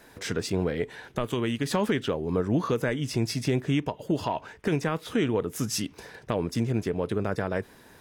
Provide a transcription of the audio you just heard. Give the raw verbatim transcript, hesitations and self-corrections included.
吃的行为。那作为一个消费者，我们如何在疫情期间可以保护好更加脆弱的自己？那我们今天的节目就跟大家来